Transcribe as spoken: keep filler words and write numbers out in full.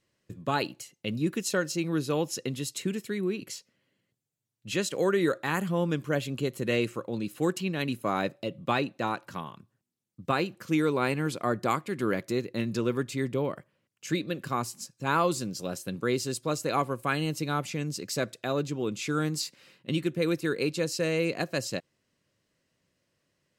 Byte, and you could start seeing results in just two to three weeks. Just order your at-home impression kit today for only fourteen ninety-five dollars at byte dot com. Byte clear liners are doctor-directed and delivered to your door. Treatment costs thousands less than braces, plus they offer financing options, accept eligible insurance, and you could pay with your H S A, F S A.